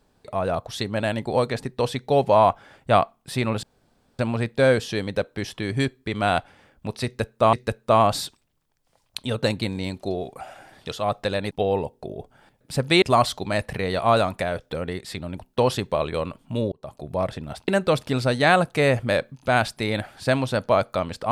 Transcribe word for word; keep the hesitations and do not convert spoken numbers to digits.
ajaa, kun siinä menee niin kuin oikeasti tosi kovaa, ja siinä oli semmoisia töyssyjä, mitä pystyy hyppimään, mutta sitten taas, sitten taas jotenkin, niin kuin, jos ajattelee niitä polkua, se laskumetrien ja ajan käyttöön, niin siinä on niin kuin tosi paljon muuta kuin varsinaista. viisitoista kilsan jälkeen me päästiin semmoiseen paikkaan, mistä